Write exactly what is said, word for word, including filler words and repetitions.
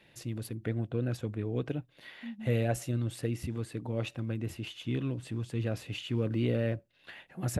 Sim, você me perguntou, né, sobre outra. Uhum. É, assim, eu não sei se você gosta também desse estilo, se você já assistiu ali, é, é uma